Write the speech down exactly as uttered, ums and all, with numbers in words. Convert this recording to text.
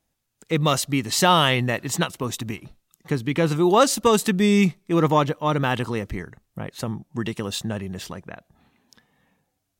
it must be the sign that it's not supposed to be. Because because if it was supposed to be, it would have automatically appeared, right? Some ridiculous nuttiness like that.